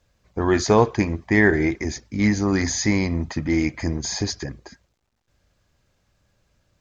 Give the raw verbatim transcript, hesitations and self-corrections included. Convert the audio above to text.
The resulting theory is easily seen to be consistent.